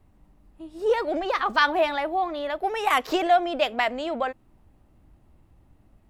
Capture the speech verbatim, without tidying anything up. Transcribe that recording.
เฮียกูไม่อยากฟังเพลงอะไรพวกนี้แล้วกูไม่อยากคิดแล้วมีเด็กแบบนี้อยู่บน